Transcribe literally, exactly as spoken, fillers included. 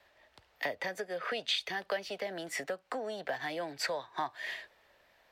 呃，它这个 which 它关系代名词都故意把它用错哈、哦。